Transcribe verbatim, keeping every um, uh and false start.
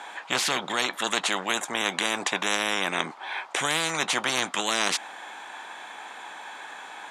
Just so grateful that you're with me again today, and I'm praying that you're being blessed.